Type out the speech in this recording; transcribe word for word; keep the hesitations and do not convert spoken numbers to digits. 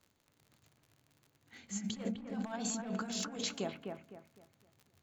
сбер давай себе в горшочке